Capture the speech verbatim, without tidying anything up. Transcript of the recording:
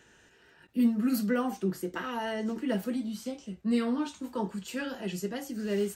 une blouse blanche, donc c'est pas non plus la folie du siècle. Néanmoins, je trouve qu'en couture, je sais pas si vous avez